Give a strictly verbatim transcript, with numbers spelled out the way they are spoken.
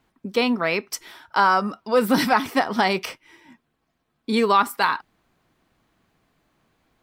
gang raped, um, was the fact that like you lost that.